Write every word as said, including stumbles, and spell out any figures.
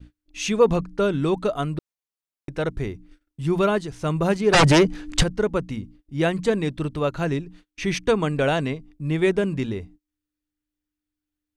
शिवभक्त लोक आंदोलनातर्फे युवराज संभाजीराजे छत्रपती यांच्या नेतृत्वाखालील शिष्टमंडळाने निवेदन दिले.